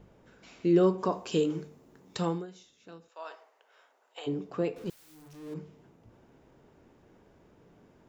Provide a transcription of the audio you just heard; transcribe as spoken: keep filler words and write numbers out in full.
Loh Kok Keng, Thomas Shelford, and Kwek